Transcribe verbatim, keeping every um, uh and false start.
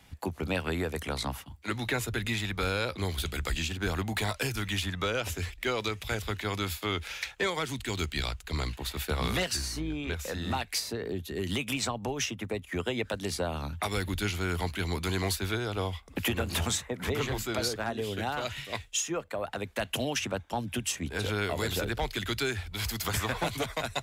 couple merveilleux avec leurs enfants. Le bouquin s'appelle Guy Gilbert. Non, il ne s'appelle pas Guy Gilbert. Le bouquin est de Guy Gilbert. C'est Cœur de prêtre, cœur de feu. Et on rajoute Cœur de pirate quand même pour se faire... Euh, Merci, Merci Max. L'église embauche, si tu peux être curé, il n'y a pas de lézard. Hein. Ah bah écoutez, je vais remplir, donner mon C V alors. Tu donnes ton C V, je, je le passerai à Léonard. Sûr qu'avec ta tronche, il va te prendre tout de suite. Je, ouais, ça dépend de quel côté, de toute façon.